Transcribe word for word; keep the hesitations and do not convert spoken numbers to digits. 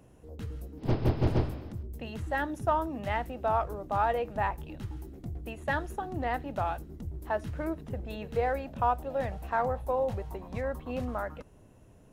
The Samsung Navibot robotic vacuum. The Samsung Navibot has proved to be very popular and powerful with the European market.